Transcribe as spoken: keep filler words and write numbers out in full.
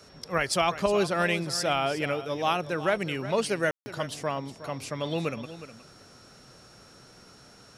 Right. So Alcoa's earnings, uh, you know, a lot of their revenue, most of their revenue comes from comes from aluminum.